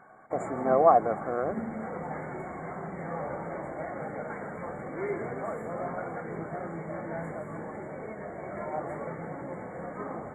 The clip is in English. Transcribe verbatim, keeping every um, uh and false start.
Yes, you know I love her.